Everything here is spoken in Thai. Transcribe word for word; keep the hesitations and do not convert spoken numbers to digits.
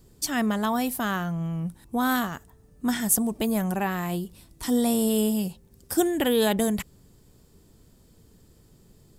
ชายมาเล่าให้ฟังว่ามหาสมุทรเป็นอย่างไรทะเลขึ้นเรือเดิน